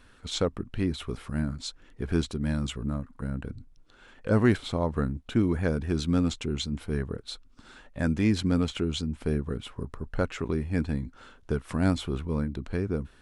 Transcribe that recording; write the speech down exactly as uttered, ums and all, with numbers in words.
a separate peace with France if his demands were not granted. Every sovereign, too, had his ministers and favorites, and these ministers and favorites were perpetually hinting that France was willing to pay them.